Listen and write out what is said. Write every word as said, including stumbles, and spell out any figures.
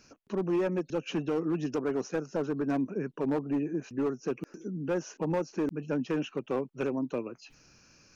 Próbujemy dotrzeć do ludzi z dobrego serca, żeby nam pomogli w zbiórce. Bez pomocy będzie nam ciężko to wyremontować.